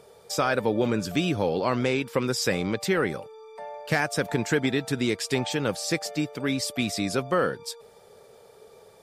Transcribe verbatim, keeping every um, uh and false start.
side of a woman's V-hole are made from the same material. Cats have contributed to the extinction of sixty-three species of birds.